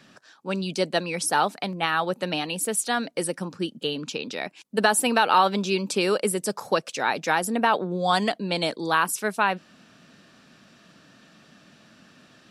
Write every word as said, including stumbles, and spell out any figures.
when you did them yourself, and now with the Mani system is a complete game changer. The best thing about Olive and June too is it's a quick dry. Dries in about one minute, lasts for five